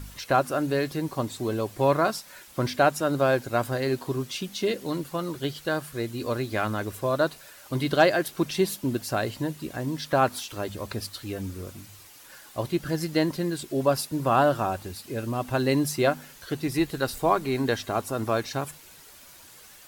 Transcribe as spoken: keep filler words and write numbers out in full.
Staatsanwältin Consuelo Porras, von Staatsanwalt Rafael Curuchiche und von Richter Freddy Orellana gefordert und die drei als Putschisten bezeichnet, die einen Staatsstreich orchestrieren würden. Auch die Präsidentin des Obersten Wahlrates, Irma Palencia, kritisierte das Vorgehen der Staatsanwaltschaft